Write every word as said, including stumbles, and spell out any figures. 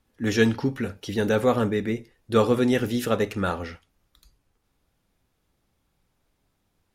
Le jeune couple, qui vient d'avoir un bébé, doit revenir vivre avec Marge.